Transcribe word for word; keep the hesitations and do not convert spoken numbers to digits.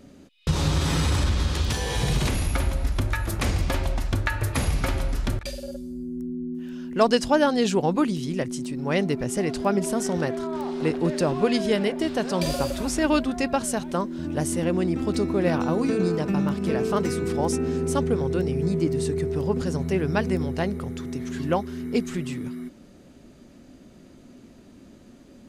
Lors des trois derniers jours en Bolivie, l'altitude moyenne dépassait les trois mille cinq cents mètres. Les hauteurs boliviennes étaient attendues par tous et redoutées par certains. La cérémonie protocolaire à Uyuni n'a pas marqué la fin des souffrances, simplement donné une idée de ce que peut représenter le mal des montagnes quand tout est plus lent et plus dur.